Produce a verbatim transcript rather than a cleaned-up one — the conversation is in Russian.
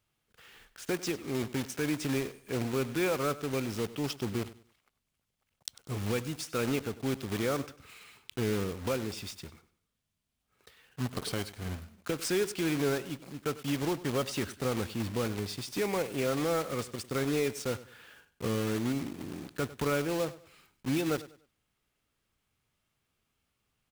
Кстати, представители эм вэ дэ ратовали за то, чтобы вводить в стране какой-то вариант э, вальной системы. Ну, как в советские времена. Как в советские времена и как в Европе, во всех странах есть бальная система, и она распространяется, э, как правило, не на